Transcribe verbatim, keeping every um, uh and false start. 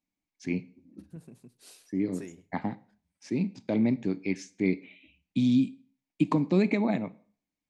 Sí. Sí, o, sí. Ajá, sí, totalmente. Este, y, y con todo de que, bueno,